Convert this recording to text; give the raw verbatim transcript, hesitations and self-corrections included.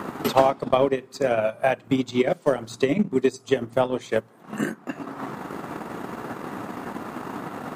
talk about it uh, at B G F, where I'm staying, Buddhist Gem Fellowship.